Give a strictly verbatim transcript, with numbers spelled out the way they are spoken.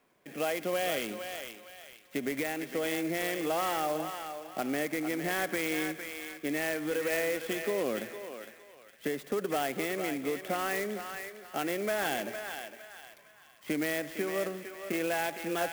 Right away. She began showing him love and making him happy in every way she could. She stood by him in good times and in bad. She made sure he lacked nothing.